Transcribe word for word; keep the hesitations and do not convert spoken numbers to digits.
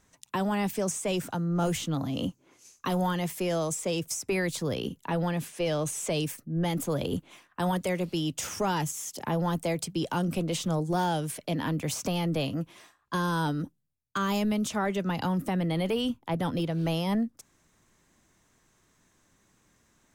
I want to feel safe emotionally. I want to feel safe spiritually. I want to feel safe mentally. I want there to be trust. I want there to be unconditional love and understanding. Um, I am in charge of my own femininity. I don't need a man